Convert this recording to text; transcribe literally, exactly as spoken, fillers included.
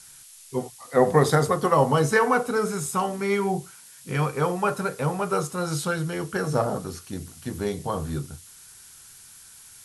É o processo natural, mas é uma transição meio. É, é uma, tra- é uma das transições meio pesadas que, que vem com a vida.